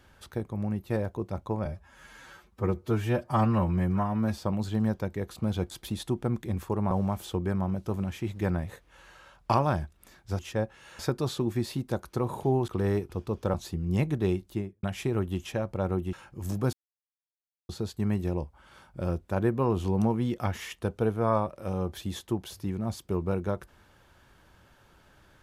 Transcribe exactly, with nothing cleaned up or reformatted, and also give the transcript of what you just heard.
v komunitě jako takové. Protože ano, my máme samozřejmě, tak jak jsme řekli, s přístupem k informacím v sobě, máme to v našich genech, ale začne se to souvisí tak trochu, kdy toto tracím. Někdy ti naši rodiče a prarodiče vůbec co se s nimi dělo. Tady byl zlomový až teprve přístup Stevena Spielberga.